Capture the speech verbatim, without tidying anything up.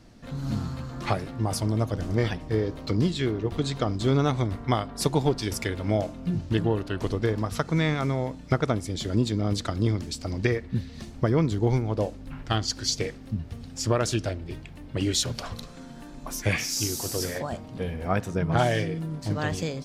はい、まあ、そんな中でもね、はい、えー、っとにじゅうろくじかんじゅうななふん、まあ、速報値ですけれども、うん、でゴールということで、まあ、昨年あの中谷選手がにじゅうななじかんにふんでしたので、うん、まあ、よんじゅうごふんほど短縮して、うん、素晴らしいタイムで、まあ、優勝と、えー、いうことで、えー、ありがとうございます、はい、素晴らしいです